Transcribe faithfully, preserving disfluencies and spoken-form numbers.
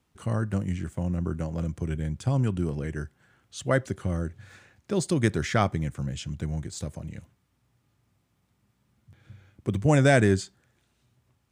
card. Don't use your phone number. Don't let them put it in. Tell them you'll do it later. Swipe the card. They'll still get their shopping information, but they won't get stuff on you. But the point of that is